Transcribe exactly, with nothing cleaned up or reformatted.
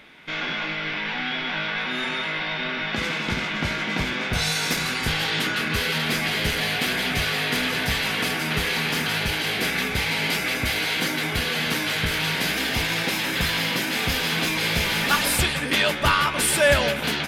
I'm sitting here by myself,